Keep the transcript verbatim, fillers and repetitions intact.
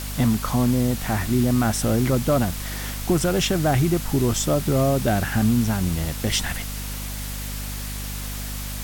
امکان تحلیل مسائل را دارند. گزارش وحید پوراستاد را در همین زمینه بشنوید.